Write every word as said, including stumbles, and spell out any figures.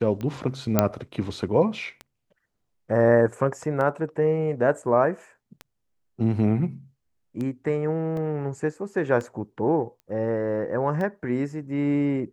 especial do Frank Sinatra que você goste? É, Frank Sinatra tem That's Life Uhum. e tem um, não sei se você já escutou, é, é uma reprise de